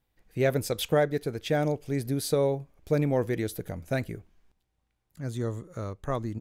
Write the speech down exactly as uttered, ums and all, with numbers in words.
If you haven't subscribed yet to the channel, please do so. Plenty more videos to come. Thank you. As you've uh, probably